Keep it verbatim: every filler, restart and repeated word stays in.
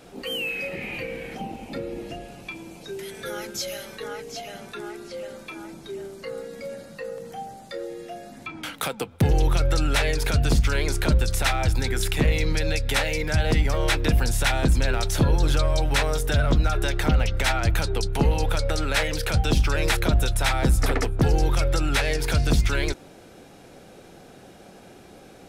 Cut the bull, cut the lames, cut the strings, cut the ties. Niggas came in the game, now they on different sides. Man, I told y'all once that I'm not that kind of guy. Cut the bull, cut the lames, cut the strings, cut the ties. Cut the bull, cut the lames, cut the strings.